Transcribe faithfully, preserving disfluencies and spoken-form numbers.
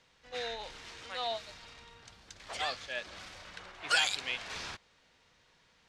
Oh, no. Oh, shit. He's after me.